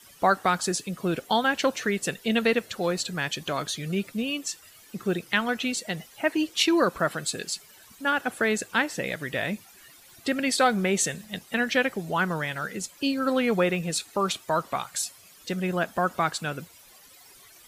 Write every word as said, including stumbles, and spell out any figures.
Bark boxes include all-natural treats and innovative toys to match a dog's unique needs, including allergies and heavy chewer preferences. Not a phrase I say every day. Dimity's dog Mason, an energetic Weimaraner, is eagerly awaiting his first Bark box. Dimity let Bark box know the